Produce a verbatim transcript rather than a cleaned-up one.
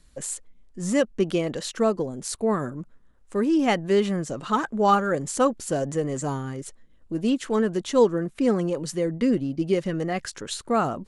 Zip began to struggle and squirm, for he had visions of hot water and soap suds in his eyes, with each one of the children feeling it was their duty to give him an extra scrub.